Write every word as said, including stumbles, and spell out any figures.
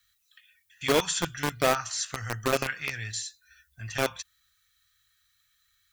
She also drew baths for her brother Ares and helped